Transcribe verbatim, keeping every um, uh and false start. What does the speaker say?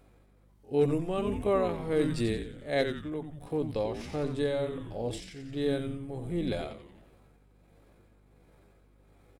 অনুমান করা হয় যে এক লক্ষ দশ হাজার অস্ট্রেলিয়ান মহিলা